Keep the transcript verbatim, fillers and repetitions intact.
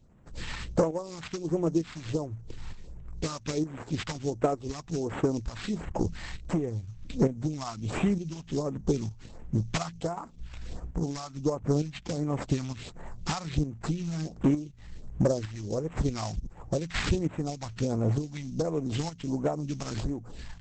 Então agora nós temos uma decisão para países que estão voltados lá para o Oceano Pacífico, que é, é de um lado Chile e do outro lado Peru. E para cá, para o lado do Atlântico, aí nós temos Argentina e Brasil. Olha que final, olha que semifinal bacana. Jogo em Belo Horizonte, lugar onde o Brasil